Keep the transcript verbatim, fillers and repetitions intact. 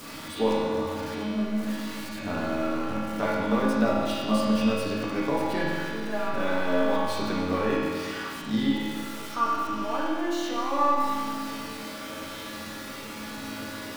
сложного. Так, ну давайте, да, значит, у нас начинается для подготовки. Да. Он все это говорит. И... А, можно еще...